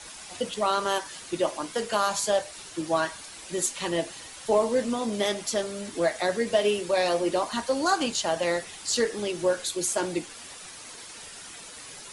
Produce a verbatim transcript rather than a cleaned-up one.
the drama. We don't want the gossip. We want this kind of forward momentum where everybody, while we don't have to love each other, certainly works with some degree